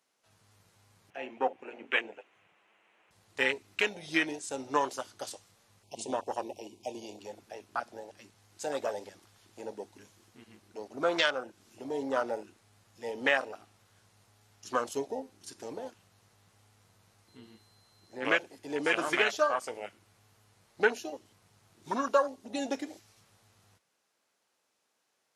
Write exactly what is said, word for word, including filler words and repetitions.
ay mbokk lañu benn la te kenn du yéene sa noon sax kaso absolument koo xam ne ay allié ngeen ay partenaire ay sénégalais ngeen yéen a bokk réew donc lu may ñaanal lu may ñaanal les maires là Ousmane Sonko c'est un maire il est maire il est maire de Ziguinchor même chose mënul daw du génn dëkk bi